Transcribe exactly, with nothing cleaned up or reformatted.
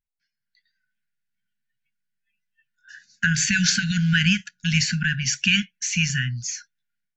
Al seu segon marit li sobrevisqué sis anys.